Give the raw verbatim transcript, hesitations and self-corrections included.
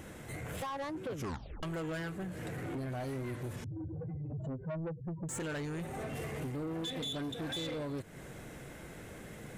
कारण के हम लोग यहाँ पे लड़ाई हुई थी। किससे लड़ाई हुई? दो घंटे से हो गए।